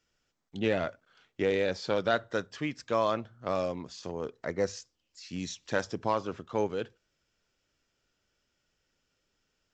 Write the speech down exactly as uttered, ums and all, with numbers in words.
Yeah, yeah, yeah. So that the tweet's gone. Um, so I guess he's tested positive for COVID.